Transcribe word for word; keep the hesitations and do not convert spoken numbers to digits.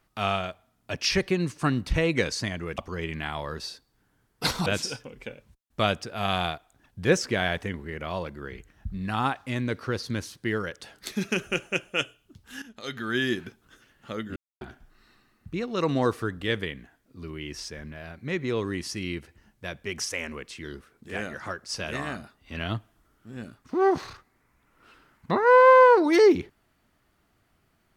Uh, a chicken Frontega sandwich operating hours. That's okay. But uh, this guy, I think we could all agree, not in the Christmas spirit. Agreed. Agreed. Be a little more forgiving, Luis, and uh, maybe you'll receive that big sandwich you've yeah. got your heart set yeah. on, you know? Yeah. Woo-wee.